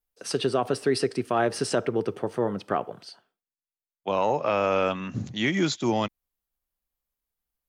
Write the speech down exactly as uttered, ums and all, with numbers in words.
such as Office three sixty-five, susceptible to performance problems? Well, um, you used to own